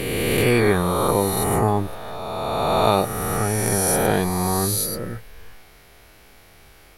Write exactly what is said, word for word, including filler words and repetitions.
Monster.